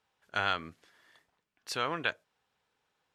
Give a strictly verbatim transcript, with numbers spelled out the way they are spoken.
Um, so I wanted to